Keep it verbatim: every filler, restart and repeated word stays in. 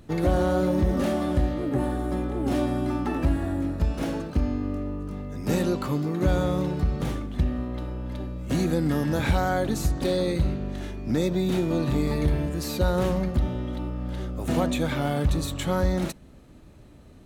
Round, round, round, and it'll come around. Even on the hardest day, maybe you will hear the sound of what your heart is trying to